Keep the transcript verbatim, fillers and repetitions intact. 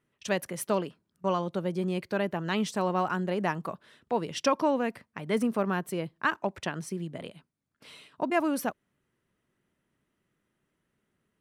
Švédske stoly. Volalo to vedenie, ktoré tam nainštaloval Andrej Danko. Povieš čokoľvek, aj dezinformácie a občan si vyberie. Objavujú sa